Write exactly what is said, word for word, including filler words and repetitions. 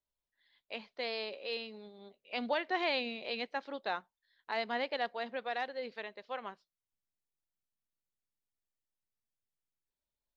este, en- envueltas en, en esta fruta. Además de que la puedes preparar de diferentes formas.